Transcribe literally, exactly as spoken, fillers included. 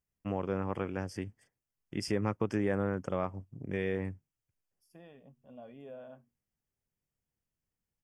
como órdenes horribles así. Y si es más cotidiano en el trabajo. Eh, Sí, en la vida.